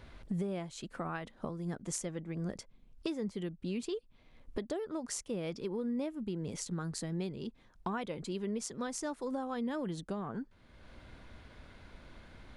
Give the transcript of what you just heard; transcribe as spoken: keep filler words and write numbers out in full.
"There," she cried, holding up the severed ringlet. "Isn't it a beauty? But don't look scared, it will never be missed among so many. I don't even miss it myself, although I know it is gone."